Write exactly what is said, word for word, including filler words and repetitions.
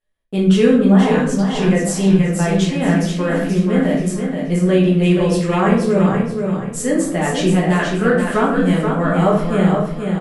In June last, she had seen him by chance for a few minutes in Lady Mabel's drawing room. Since that, she had not heard from him or of him.